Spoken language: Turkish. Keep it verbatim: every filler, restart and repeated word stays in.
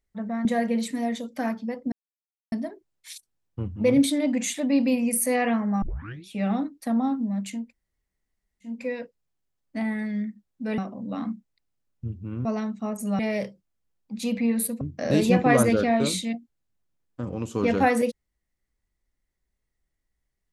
Ben güncel gelişmeleri çok takip etmedim. Hı hı. Benim şimdi güçlü bir bilgisayar almam gerekiyor. Tamam mı? Çünkü çünkü e, böyle olan Hı hı. falan fazla. Ve G P U'su, e, Ne için yapay zeka kullanacaktın? işi, Ha, onu yapay soracaktım. zeka